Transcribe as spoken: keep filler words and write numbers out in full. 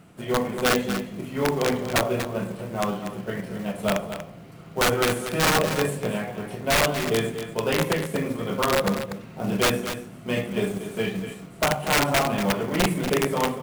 the organization, if you're going to help implement the technology to bring it to the next level, where there is still a disconnect where technology is, well, they fix things when they're broken, and the business make the business decisions. That can't happen anymore. The reason the biggest